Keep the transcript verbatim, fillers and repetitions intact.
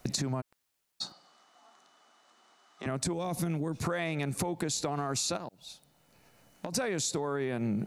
too much. You know, too often we're praying and focused on ourselves. I'll tell you a story, and